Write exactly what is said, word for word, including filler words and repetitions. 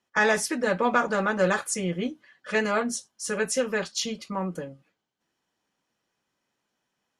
À la suite d'un bombardement de l'artillerie, Reynolds se retire vers Cheat Mountain.